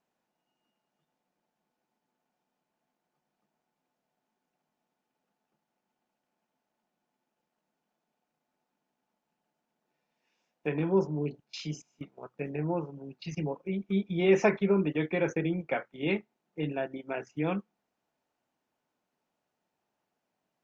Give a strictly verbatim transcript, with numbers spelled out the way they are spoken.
Tenemos muchísimo, tenemos muchísimo. Y, y, y es aquí donde yo quiero hacer hincapié en la animación